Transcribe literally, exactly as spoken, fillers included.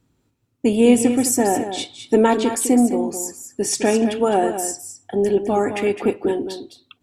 The years of research, the magic symbols, the strange words, and the laboratory equipment.